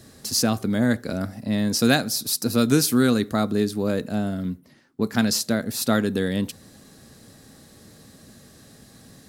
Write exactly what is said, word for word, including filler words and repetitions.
to South America. And so that's so this really probably is what um, what kind of start, started their interest.